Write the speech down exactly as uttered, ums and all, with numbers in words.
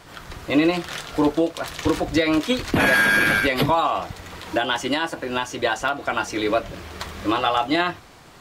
Ini nih kerupuk kerupuk jengki, kerupuk jengkol. Dan nasinya seperti nasi biasa, bukan nasi liwet. Cuman lalapnya